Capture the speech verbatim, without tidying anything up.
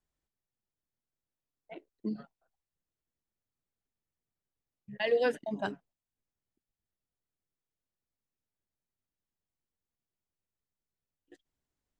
Malheureusement pas.